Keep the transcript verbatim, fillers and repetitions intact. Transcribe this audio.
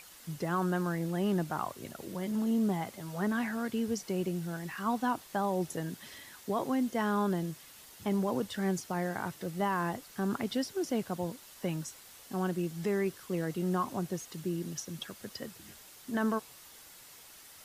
down memory lane about, you know, when we met and when I heard he was dating her and how that felt and what went down and and what would transpire after that. Um, I just want to say a couple things. I want to be very clear. I do not want this to be misinterpreted. Number